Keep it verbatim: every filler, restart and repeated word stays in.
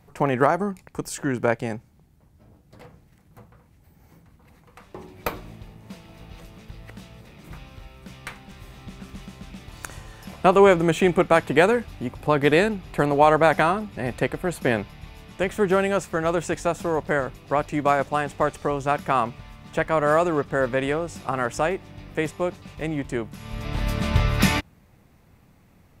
twenty driver, put the screws back in. Now that we have the machine put back together, you can plug it in, turn the water back on, and take it for a spin. Thanks for joining us for another successful repair brought to you by Appliance Parts Pros dot com. Check out our other repair videos on our site, Facebook, and YouTube.